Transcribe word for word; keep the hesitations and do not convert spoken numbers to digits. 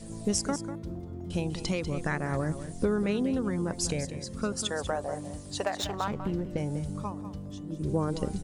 Miss Garland came to table at that hour, but remained in the room upstairs, close to her brother, so that she might be within call should he be wanted.